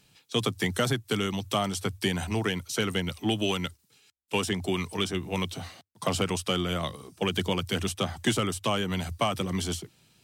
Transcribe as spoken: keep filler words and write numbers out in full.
Se otettiin käsittelyyn, mutta äänestettiin nurin selvin luvuin, toisin kuin olisi voinut kansanedustajille ja poliitikoille tehdystä kyselystä aiemmin päätellä, missä